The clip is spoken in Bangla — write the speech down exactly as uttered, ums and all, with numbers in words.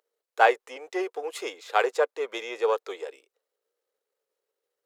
তাই তিনটেয় পৌঁছেই সাড়ে চারটেয় বেরিয়ে যাওয়ার তৈয়ারি।